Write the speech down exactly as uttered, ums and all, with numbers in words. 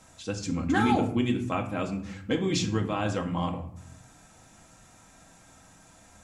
So that's too much. No. We need the, we need the five thousand. Maybe we should revise our model.